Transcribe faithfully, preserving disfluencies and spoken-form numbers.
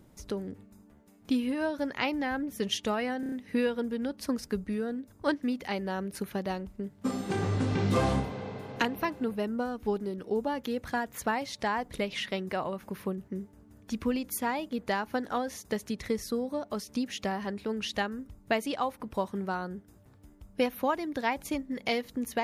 Die höheren Einnahmen sind Steuern, höheren Benutzungsgebühren und Mieteinnahmen zu verdanken. Anfang November wurden in Obergebra zwei Stahlblechschränke aufgefunden. Die Polizei geht davon aus, dass die Tresore aus Diebstahlhandlungen stammen, weil sie aufgebrochen waren. Wer vor dem dreizehnten elften